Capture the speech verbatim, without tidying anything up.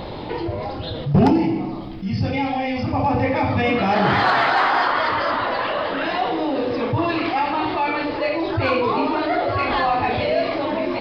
Bullying? Isso a minha mãe usa pra fazer café em casa. Não, Lúcio, bullying é uma forma de preconceito.